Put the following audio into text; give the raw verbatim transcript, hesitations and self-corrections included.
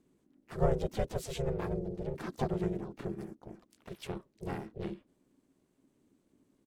그걸 이제 트위터 쓰시는 많은 분들은 가짜 도전이라고 표현을 했고요. 그렇죠? 네, 네.